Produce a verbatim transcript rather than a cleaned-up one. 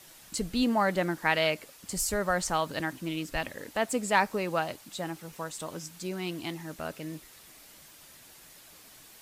to be more democratic, to serve ourselves and our communities better. That's exactly what Jennifer Forstall is doing in her book. And